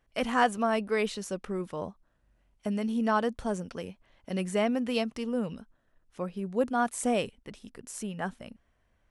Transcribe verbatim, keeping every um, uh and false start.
It has my gracious approval." And then he nodded pleasantly and examined the empty loom, for he would not say that he could see nothing.